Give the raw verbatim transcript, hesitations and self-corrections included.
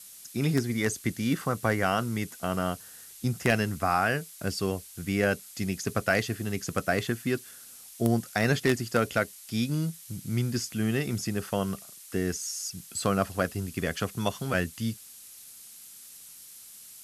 Ähnliches wie die S P D vor ein paar Jahren mit einer internen Wahl, also wer die nächste Parteichefin, der nächste Parteichef wird. Und einer stellt sich da klar gegen Mindestlöhne im Sinne von, das sollen einfach weiterhin die Gewerkschaften machen, weil die